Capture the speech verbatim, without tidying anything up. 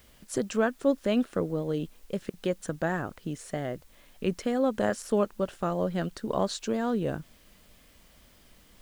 "It's a dreadful thing for Willie if it gets about," he said. "A tale of that sort would follow him to Australia."